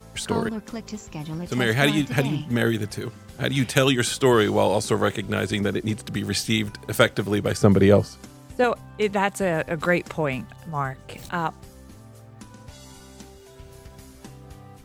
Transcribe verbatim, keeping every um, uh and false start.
story. Or click to schedule a so, Mary, how do you today. how do you marry the two? How do you tell your story while also recognizing that it needs to be received effectively by somebody else? So it, that's a, a great point, Mark. Uh,